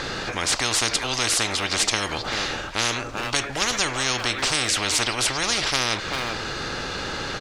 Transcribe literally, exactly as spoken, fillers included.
my skill sets, all those things were just terrible. Um, but one of the real big keys was that it was really hard